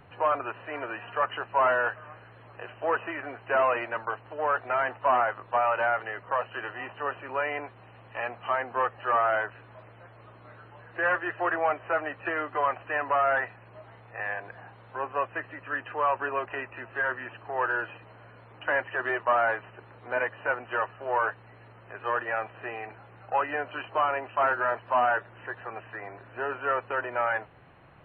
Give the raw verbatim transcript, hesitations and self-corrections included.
Respond to the scene of the structure fire at Four Seasons Deli, number four ninety-five Violet Avenue, cross street of East Dorsey Lane and Pinebrook Drive. Fairview forty-one seventy-two, go on standby, and Roosevelt sixty-three twelve, relocate to Fairview's quarters. Transcript be advised, medic seven oh four is already on scene. All units responding, fire ground five, six on the scene. zero zero three nine.